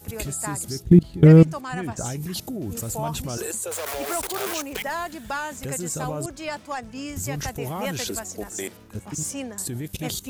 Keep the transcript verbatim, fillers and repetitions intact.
prioritários. Ist wirklich, äh, Devem tomar a vacina. Eigentlich gut, was manchmal ist das aber e procure uma unidade básica de saúde e atualize a caderneta de vacinação. Vacina é